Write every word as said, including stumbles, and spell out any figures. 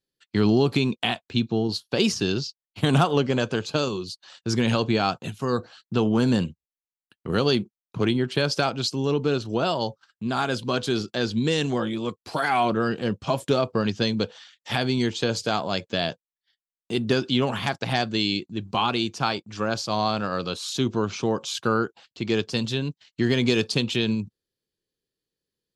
You're looking at people's faces. You're not looking at their toes. Is going to help you out. And for the women, really putting your chest out just a little bit as well. Not as much as, as men where you look proud or and puffed up or anything, but having your chest out like that. It does. You don't have to have the the body tight dress on or the super short skirt to get attention. You're going to get attention